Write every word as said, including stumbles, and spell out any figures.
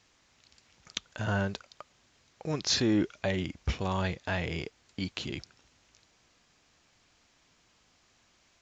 and I want to apply a E Q.